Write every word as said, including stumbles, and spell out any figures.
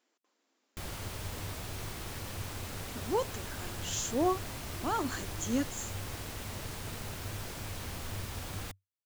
Вот и хорошо, молодец.